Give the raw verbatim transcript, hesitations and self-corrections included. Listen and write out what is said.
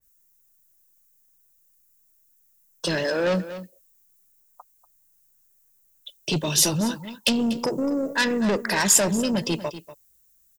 Trời ơi, thịt bò sống á, em cũng ăn được cá sống nhưng mà thịt bò